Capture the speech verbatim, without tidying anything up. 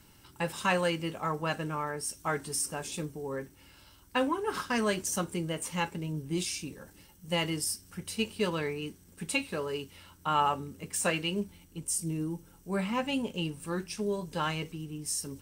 I've highlighted our webinars, our discussion board. I want to highlight something that's happening this year that is particularly, particularly um, exciting. It's new. We're having a virtual diabetes symposium.